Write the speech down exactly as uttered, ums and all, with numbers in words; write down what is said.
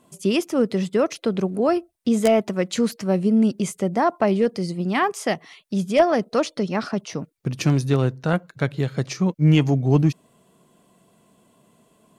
действует и ждет, что другой из-за этого чувства вины и стыда пойдет извиняться и сделает то, что я хочу. Причем сделать так, как я хочу, не в угоду